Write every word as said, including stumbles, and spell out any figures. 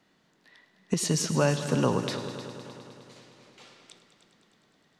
This is the word of the Lord.